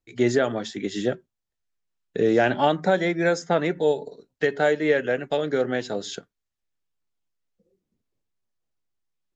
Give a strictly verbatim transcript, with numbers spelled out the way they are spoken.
gezi amaçlı geçeceğim. E, yani Antalya'yı biraz tanıyıp o detaylı yerlerini falan görmeye çalışacağım.